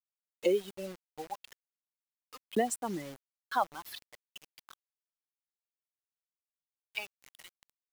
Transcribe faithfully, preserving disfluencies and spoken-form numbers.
Öjvind Bård. Uppläst av mig, Hanna Fredrik.